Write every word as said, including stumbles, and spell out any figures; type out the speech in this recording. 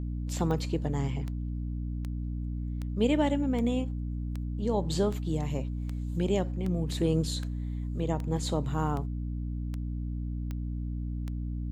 समझ के बनाया है। मेरे बारे में मैंने ये ऑब्जर्व किया है, मेरे अपने मूड स्विंग्स, मेरा अपना स्वभाव,